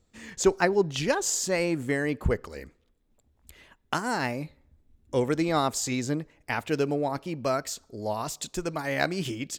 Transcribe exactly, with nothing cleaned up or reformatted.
So I will just say very quickly, I, over the offseason, after the Milwaukee Bucks lost to the Miami Heat,